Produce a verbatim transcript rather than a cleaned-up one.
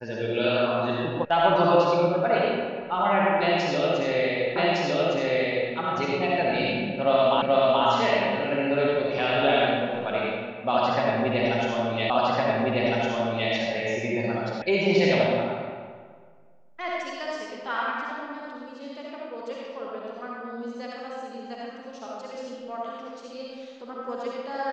আচ্ছা এগুলো আমাদের তারপর ধরো কি করতে পারি আমার একটা প্ল্যান ছিল যে প্ল্যান ছিল যে আমরা যে কোনো একটা দিন ধরো ধরো মাসে ধরো একটু খেলাধুলা করতে পারি বা হচ্ছে একটা মুভি দেখার সময় মিলে বা হচ্ছে একটা মুভি দেখার সময় মিলে একসাথে সিরিজ দেখানোর সময় এই জিনিসটা কেমন হয়? হ্যাঁ ঠিক আছে, কিন্তু আমার যেটা মনে হয় তুমি যেহেতু একটা প্রজেক্ট করবে, তোমার মুভিজ দেখা বা সিরিজ দেখার থেকে সবচেয়ে বেশি ইম্পর্টেন্ট হচ্ছে গিয়ে তোমার প্রজেক্টটা